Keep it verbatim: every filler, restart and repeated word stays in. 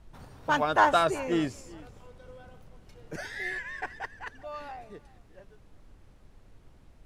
Fantastisch.